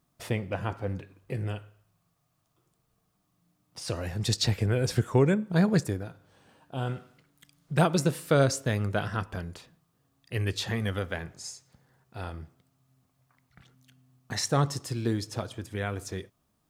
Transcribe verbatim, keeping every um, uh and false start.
thing that happened in that. Sorry, I'm just checking that it's recording. I always do that. Um, that was the first thing that happened in the chain of events. Um, I started to lose touch with reality.